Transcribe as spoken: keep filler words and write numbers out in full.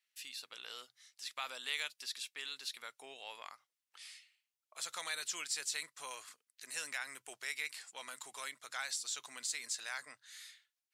fis og ballade. Det skal bare være lækkert, det skal spille, det skal være gode råvarer. Og så kommer jeg naturligt til at tænke på den hedengangne Bo Bæk, ikke? Hvor man kunne gå ind på Geist, og så kunne man se en tallerken